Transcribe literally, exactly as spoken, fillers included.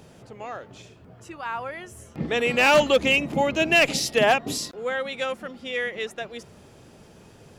to March. Two hours. Many now looking for the next steps. Where we go from here is that we